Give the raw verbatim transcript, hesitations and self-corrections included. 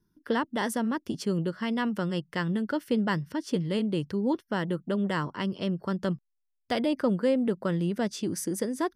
Club đã ra mắt thị trường được hai năm và ngày càng nâng cấp phiên bản phát triển lên để thu hút và được đông đảo anh em quan tâm. Tại đây cổng game được quản lý và chịu sự dẫn dắt